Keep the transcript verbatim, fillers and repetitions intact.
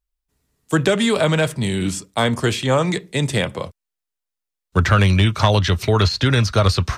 For W M N F News, I'm Chris Young in Tampa. Returning new College of Florida students got a surprise